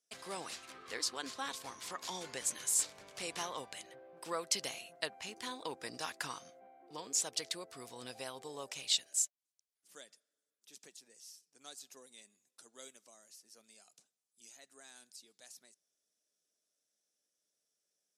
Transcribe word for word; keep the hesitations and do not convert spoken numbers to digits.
Growing. There's one platform for all business. PayPal Open. Grow today at paypal open dot com. Loans subject to approval in available locations. Fred, just picture this. The nights are drawing in. Coronavirus is on the up. You head round to your best mate.